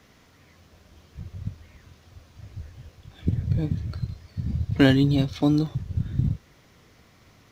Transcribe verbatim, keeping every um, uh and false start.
la línea de fondo